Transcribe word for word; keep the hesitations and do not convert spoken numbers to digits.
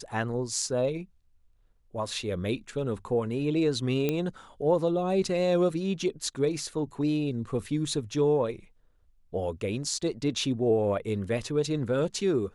annals say? Was she a matron of Cornelia's mien, or the light air of Egypt's graceful queen, profuse of joy? Or gainst it did she war, inveterate in virtue,